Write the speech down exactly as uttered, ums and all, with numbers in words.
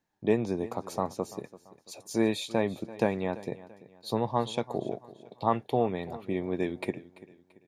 レンズで拡散させ、撮影したい物体に当て、その反射光を半透明なフィルムで受ける。